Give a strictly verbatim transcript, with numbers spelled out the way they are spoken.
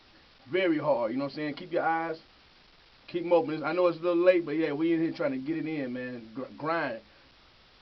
Very hard, you know what I'm saying? Keep your eyes, keep them open. I know it's a little late, but yeah, we in here trying to get it in, man. Grind.